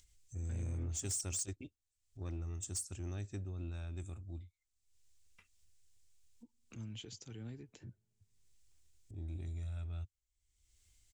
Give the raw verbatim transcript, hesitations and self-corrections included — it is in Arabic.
آه، ايوه. مانشستر سيتي ولا مانشستر يونايتد ولا ليفربول؟ مانشستر يونايتد. الإجابة